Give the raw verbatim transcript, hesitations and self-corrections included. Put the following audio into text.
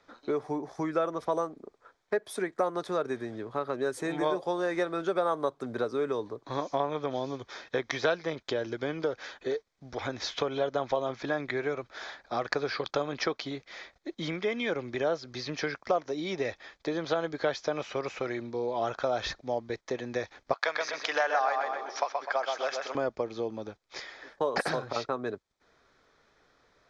Ve huy- huylarını falan hep sürekli anlatıyorlar dediğin gibi. Kankam yani senin dediğin Va- konuya gelmeden önce ben anlattım biraz öyle oldu. Aha, anladım anladım. Ya güzel denk geldi. Benim de e, bu hani storylerden falan filan görüyorum. Arkadaş ortamın çok iyi. E, İmreniyorum biraz. Bizim çocuklar da iyi de. Dedim sana birkaç tane soru sorayım bu arkadaşlık muhabbetlerinde. Bakın bizimkilerle aynı ufak bir karşılaştırma yaparız olmadı. Sor, sor kankam benim.